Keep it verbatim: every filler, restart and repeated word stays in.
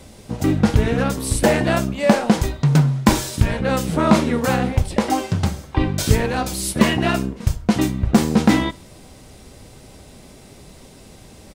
Get up, stand up, yeah. Stand up from your right. Get up, stand up.